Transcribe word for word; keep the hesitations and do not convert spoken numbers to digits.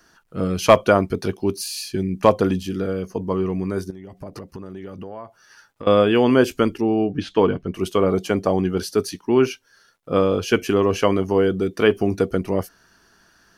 uh, șapte ani petrecuți în toate ligile fotbalului românesc, din Liga patru până în Liga doi. Uh, e un meci pentru istoria, pentru istoria recentă a Universității Cluj. Uh, șepcile roșii au nevoie de trei puncte pentru a